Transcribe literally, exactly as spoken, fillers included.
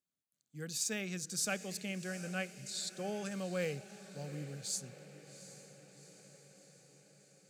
You're to say his disciples came during the night and stole him away while we were asleep.